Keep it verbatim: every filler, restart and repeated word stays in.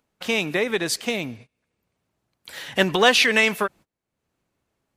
king. David is king. And bless your name for